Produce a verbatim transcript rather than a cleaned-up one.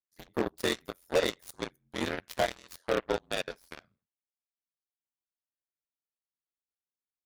People take the flakes with bitter Chinese herbal medicine.